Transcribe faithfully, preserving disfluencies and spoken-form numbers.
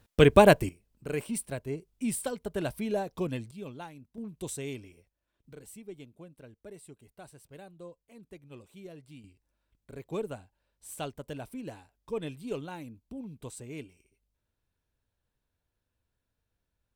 Prepárate, regístrate y sáltate la fila con el g online punto c l. Recibe y encuentra el precio que estás esperando en tecnología L G. Recuerda, sáltate la fila con el g online punto c l.